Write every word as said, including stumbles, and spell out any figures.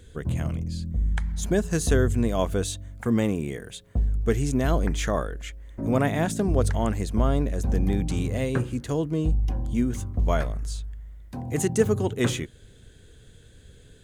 counties. Smith has served in the office for many years, but he's now in charge. And when I asked him what's on his mind as the new D A, he told me youth violence. It's a difficult issue.